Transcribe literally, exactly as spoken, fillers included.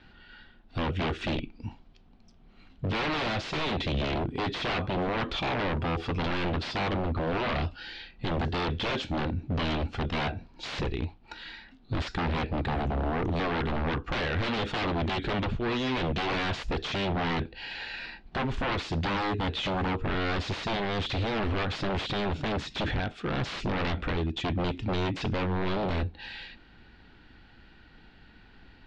of your feet. Verily I say unto you, it shall be more tolerable for the land of Sodom and Gomorrah in the day of judgment than for that city. Let's go ahead and go to the Lord in a word of prayer. Heavenly Father, we do come before you and do ask that you would go before us today, that you would open our eyes to see and ears to hear and hearts to understand the things that you have for us. Lord, I pray that you'd meet the needs of everyone that